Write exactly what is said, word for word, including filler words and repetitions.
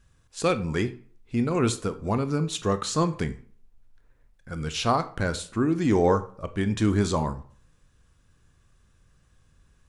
Suddenly, he noticed that one of them struck something, and the shock passed through the oar up into his arm.